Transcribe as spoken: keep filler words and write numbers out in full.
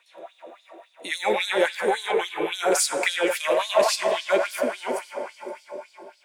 يوم يحول الناس كالفراش المبثوث